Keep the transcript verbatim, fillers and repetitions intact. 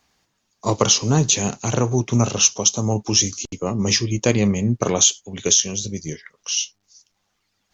El personatge ha rebut una resposta molt positiva majoritàriament per les publicacions de videojocs.